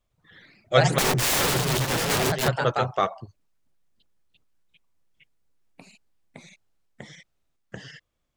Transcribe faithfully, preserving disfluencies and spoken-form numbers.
Ótimo bater um papo.